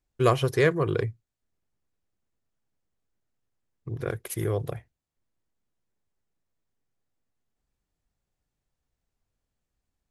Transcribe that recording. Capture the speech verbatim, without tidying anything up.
كل عشرة ايام ولا ايه؟ ده كتير والله.